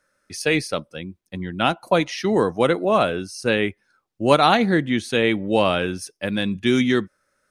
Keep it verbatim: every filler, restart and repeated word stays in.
say something and you're not quite sure of what it was, say, what I heard you say was, and then do your